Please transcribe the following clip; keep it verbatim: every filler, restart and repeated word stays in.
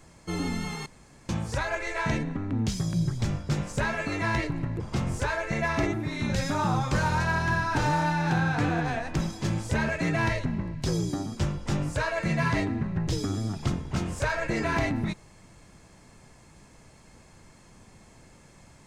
Saturday night, Saturday night, Saturday night, feeling alright. Saturday night, Saturday night, Saturday night.